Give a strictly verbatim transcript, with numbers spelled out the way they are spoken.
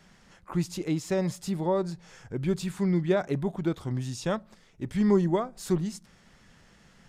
Christy Haysen, Steve Rhodes, Beautiful Nubia et beaucoup d'autres musiciens. Et puis Moiwa, soliste.